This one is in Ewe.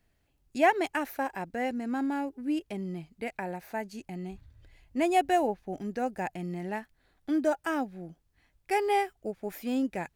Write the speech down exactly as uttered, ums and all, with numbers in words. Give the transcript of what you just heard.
Yame afa abe memama wuiene ɖe alafa dzi ene. Nenye be wòƒo ŋdɔ ga ene la, ŋdɔ aʋu. Ke ne wòƒo fia ga